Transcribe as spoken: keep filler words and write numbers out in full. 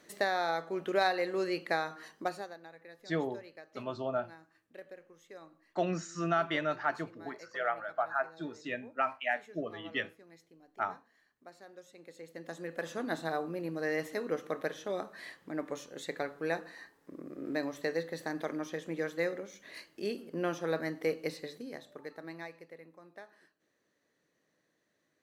Esta cultural e lúdica basada na recreación histórica 怎么说呢？公司那边呢，他就不会直接让人发，他就先让 A I 过了一遍啊。Basándose en que seiscientas mil personas a un mínimo de diez euros por persona, bueno, pues se calcula, ven ustedes que está en torno a seis millones de euros y no solamente esos días, porque también hay que tener en cuenta